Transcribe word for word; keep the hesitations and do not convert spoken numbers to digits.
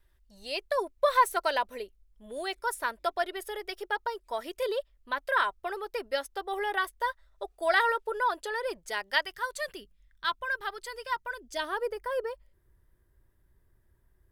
ୟେ ତ ଉପହାସ କଲା ଭଳି! ମୁଁ ଏକ ଶାନ୍ତ ପରିବେଶରେ ଦେଖିବା ପାଇଁ କହିଥିଲି, ମାତ୍ର ଆପଣ ମୋତେ ବ୍ୟସ୍ତବହୁଳ ରାସ୍ତା ଓ କୋଳାହଳପୂର୍ଣ୍ଣ ଅଞ୍ଚଳରେ ଜାଗା ଦେଖାଉଛନ୍ତି। ଆପଣ ଭାବୁଛନ୍ତି କି ଆପଣ ଯାହା ବି ଦେଖାଇବେ?